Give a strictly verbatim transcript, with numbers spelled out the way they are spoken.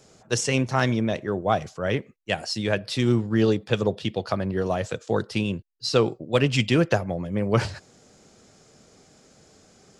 the same time you met your wife, right? Yeah. So you had two really pivotal people come into your life at fourteen. So what did you do at that moment? I mean, what?